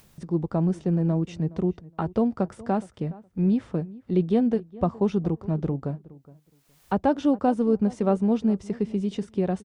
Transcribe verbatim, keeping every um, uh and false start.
Глубокомысленный научный труд о том, как сказки, мифы, легенды похожи друг на друга, а также указывают на всевозможные психофизические расстройства,